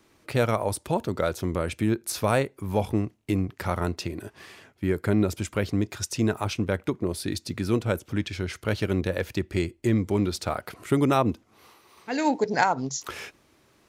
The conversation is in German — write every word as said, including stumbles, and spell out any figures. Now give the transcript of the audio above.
Rückkehrer aus Portugal zum Beispiel zwei Wochen in Quarantäne. Wir können das besprechen mit Christine Aschenberg-Ducknuss. Sie ist die gesundheitspolitische Sprecherin der F D P im Bundestag. Schönen guten Abend. Hallo, guten Abend.